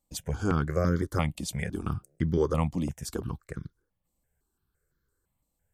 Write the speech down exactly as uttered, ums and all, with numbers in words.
på högvarv i tankesmedjorna i båda de politiska blocken.